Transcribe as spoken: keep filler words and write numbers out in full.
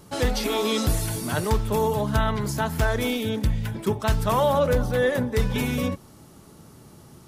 چین من و تو هم سفریم تو قطار زندگی.